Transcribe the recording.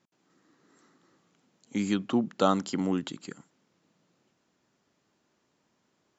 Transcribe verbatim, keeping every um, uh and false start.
ютуб танки мультики